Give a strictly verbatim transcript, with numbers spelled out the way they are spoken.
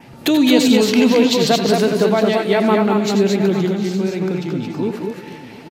Tu jest możliwość zaprezentowania, ja mam na myśli rękodzielnictwo rękodzielników.